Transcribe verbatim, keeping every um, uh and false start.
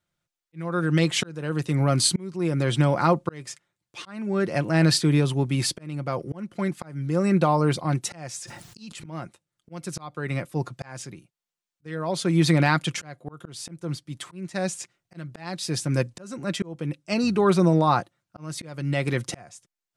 In order to make sure that everything runs smoothly and there's no outbreaks, Pinewood Atlanta Studios will be spending about one point five million dollars on tests each month once it's operating at full capacity. They are also using an app to track workers' symptoms between tests and a badge system that doesn't let you open any doors on the lot unless you have a negative test.